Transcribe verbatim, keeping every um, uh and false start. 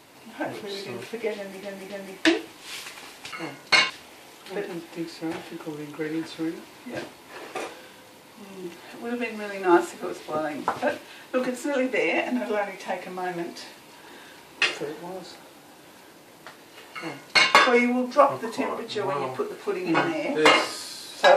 Hopefully we didn't forget anything, anything, anything. Oh. I but, don't think so. I think all the ingredients are in it. Yeah. Mm, it would have been really nice if it was boiling. But look, it's nearly there and it'll only take a moment. So it was. Oh. So you will drop Not the temperature when you put the pudding in there. Yes.